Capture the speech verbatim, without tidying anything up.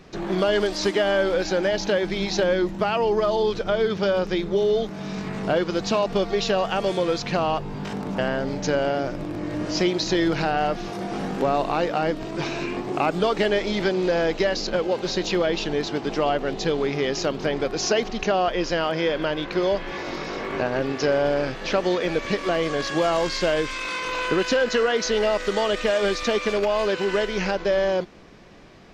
Moments ago, as Ernesto Viso barrel rolled over the wall, over the top of Michael Ammermüller's car, and uh, seems to have, well, I, I, I'm not going to even uh, guess at what the situation is with the driver until we hear something, but the safety car is out here at Magny-Cours, and uh, trouble in the pit lane as well. So the return to racing after Monaco has taken a while. They've already had their